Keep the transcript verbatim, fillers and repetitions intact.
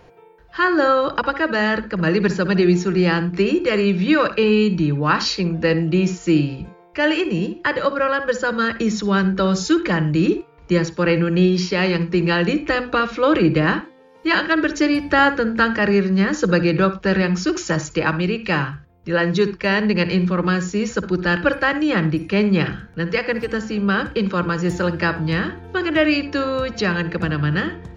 Halo, apa kabar? Kembali bersama Dewi Sulianti dari V O A di Washington D C. Kali ini ada obrolan bersama Iswanto Sukandi, diaspora Indonesia yang tinggal di Tampa, Florida, yang akan bercerita tentang karirnya sebagai dokter yang sukses di Amerika. Dilanjutkan dengan informasi seputar pertanian di Kenya. Nanti akan kita simak informasi selengkapnya. Maka dari itu, jangan kemana-mana,